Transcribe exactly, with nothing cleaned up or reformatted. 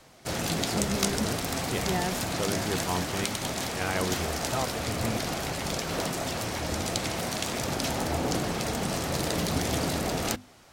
Something like that. Yeah. Yes. Southern Tier pumping, and I always like stop it.